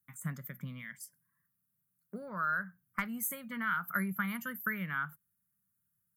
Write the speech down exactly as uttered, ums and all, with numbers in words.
next ten to fifteen years? Or have you saved enough? Are you financially free enough